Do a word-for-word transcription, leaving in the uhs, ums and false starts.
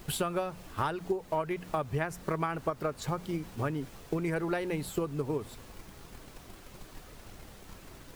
सँग हालको अडिट अभ्यास प्रमाणपत्र छ कि भनी उनीहरूलाई नै सोध्नुहोस्।